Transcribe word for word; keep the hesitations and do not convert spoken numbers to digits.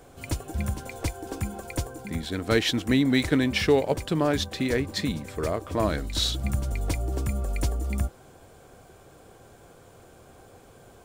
These innovations mean we can ensure optimized T A T for our clients.